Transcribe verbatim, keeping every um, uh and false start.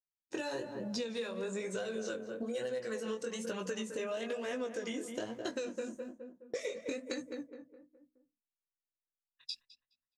pra, de avião, assim, sabe? Eu só vinha na minha cabeça motorista, motorista. Eu, ai, não é motorista?